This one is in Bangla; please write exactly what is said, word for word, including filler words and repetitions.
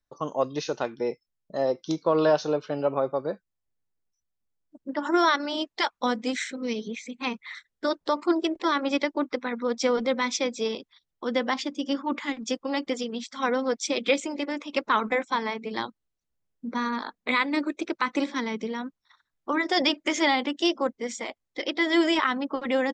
তখন অদৃশ্য থাকবে, আহ, কি করলে আসলে ফ্রেন্ডরা ভয় পাবে? ধরো আমি একটা অদৃশ্য হয়ে গেছি, হ্যাঁ। তো তখন কিন্তু আমি যেটা করতে পারবো যে ওদের বাসায় যে ওদের বাসা থেকে হুটহাট যে কোনো একটা জিনিস, ধরো হচ্ছে ড্রেসিং টেবিল থেকে পাউডার ফালাই দিলাম বা রান্নাঘর থেকে পাতিল ফালাই দিলাম। ওরা তো দেখতেছে না এটা কি করতেছে। তো এটা যদি আমি করি ওরা